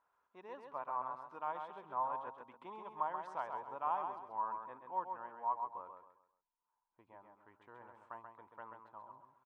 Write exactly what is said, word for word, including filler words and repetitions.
It is but honest that I should acknowledge at the beginning of my recital that I was born an ordinary Wogglebug, began the preacher in a frank and friendly tone,